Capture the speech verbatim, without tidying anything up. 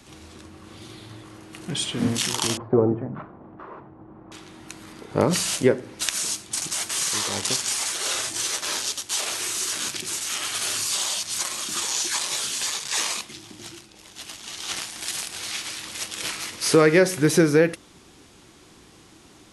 Jeszcze nie wiem. Huh? Yep. Exactly. So I guess this is it.